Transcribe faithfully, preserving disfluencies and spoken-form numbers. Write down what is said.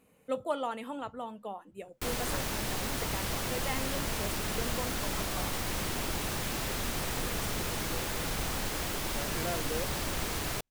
รบกวนรอในห้องรับรองก่อนเดี๋ยวปูประสานงานกับผู้จัดการก่อนเพื่อแจ้งเรื่องเคสเรื่องต้นของเขาก่อน